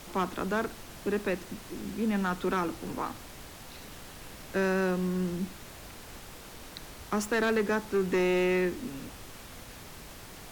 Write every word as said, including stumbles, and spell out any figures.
patra, dar, repet, vine natural cumva. Asta era legat de